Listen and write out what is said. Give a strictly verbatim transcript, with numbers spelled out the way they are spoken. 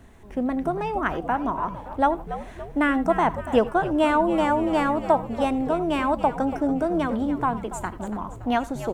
คือมันก็ไม่ไหวป้าหมอแล้วนางก็แบบเดี๋ยวก็แง้วแง้วแง้วตกเย็นก็แง้วตกกลางคืนก็แง้วยิ่งตอนติดสัตว์นะหมอแง้วสุ